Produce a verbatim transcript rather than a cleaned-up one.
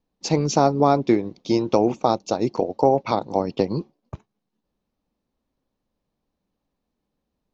青山灣段見到發仔哥哥拍外景